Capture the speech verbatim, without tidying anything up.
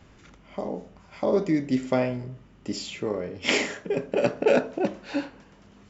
how how do you define destroy